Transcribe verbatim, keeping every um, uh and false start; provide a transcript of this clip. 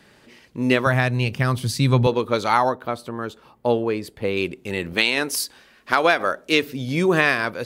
Never had any accounts receivable because our customers always paid in advance. However, if you have a